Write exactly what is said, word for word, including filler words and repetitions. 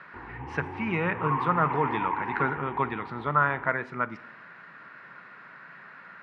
să fie în zona Goldilocks, adică Goldilocks, în zona aia în care sunt la distanță.